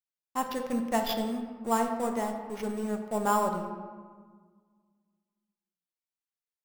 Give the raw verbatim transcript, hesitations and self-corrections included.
After confession, life or death was a mere formality.